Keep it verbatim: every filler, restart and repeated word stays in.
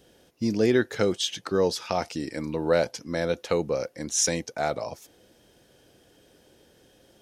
He later coached girls hockey in Lorette, Manitoba and Saint Adolphe.